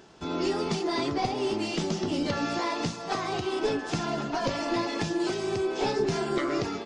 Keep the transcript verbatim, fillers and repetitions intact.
You'll be my baby.